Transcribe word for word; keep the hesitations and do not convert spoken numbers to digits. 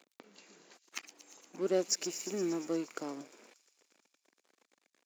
бурятский фильм на байкал